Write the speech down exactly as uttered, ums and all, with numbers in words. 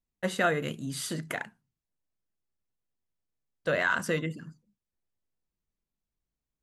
需要有点仪式感。对啊，所以就想。